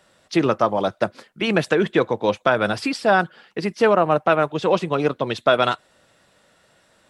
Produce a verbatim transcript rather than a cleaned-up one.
sillä tavalla, että viimeistä yhtiökokouspäivänä sisään, ja sitten seuraavana päivänä, kun se osingon irtomispäivänä